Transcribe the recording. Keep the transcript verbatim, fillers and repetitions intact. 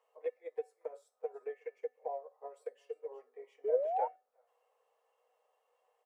Let me discuss the relationship or our sexual orientation at the time.